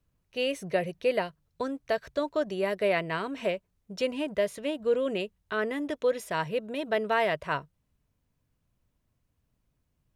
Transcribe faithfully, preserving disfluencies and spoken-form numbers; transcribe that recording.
केसगढ़ किला उन तख़्तों को दिया गया नाम है जिन्हें दसवें गुरु ने आनंदपुर साहिब में बनवाया था।